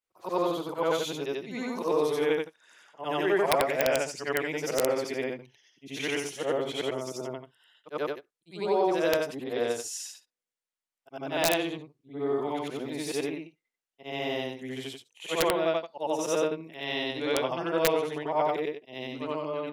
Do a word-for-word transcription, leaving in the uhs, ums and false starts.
close with the question that you close with on every podcast. Everything starts with you should start. Yep. We always ask you this. Imagine you're going to a new city and you're just showing up all of a sudden and you have one hundred dollars in your pocket and you don't know